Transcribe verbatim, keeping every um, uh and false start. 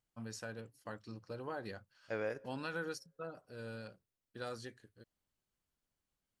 vesaire farklılıkları var ya. Evet. Onlar arasında e, birazcık